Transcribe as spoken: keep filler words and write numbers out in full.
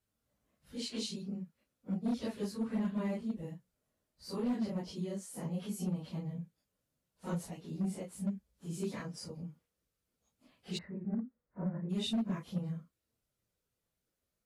Frisch geschieden und nicht auf der Suche nach neuer Liebe, so lernte Matthias seine Gesine kennen. Von zwei Gegensätzen, die sich anzogen. Geschrieben von Maria Schmidt-Markinger.